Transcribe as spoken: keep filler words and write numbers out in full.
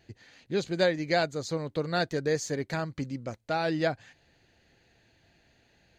Gli ospedali di Gaza sono tornati ad essere campi di battaglia.